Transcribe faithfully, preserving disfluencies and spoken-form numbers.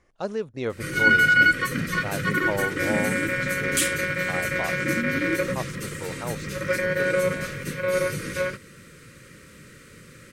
I lived near Victoria Station, and I recall long experiences by bus, hospitable houses, and